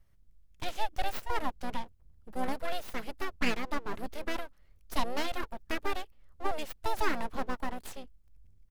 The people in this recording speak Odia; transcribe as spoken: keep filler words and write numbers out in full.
ଏହି ଗ୍ରୀଷ୍ମ ଋତୁରେ ଗୁଳୁଗୁଳି ସହିତ ପାରଦ ବଢ଼ୁଥିବାରୁ ଚେନ୍ନାଇର ଉତ୍ତାପରେ ମୁଁ ନିସ୍ତେଜ ଅନୁଭବ କରୁଛି।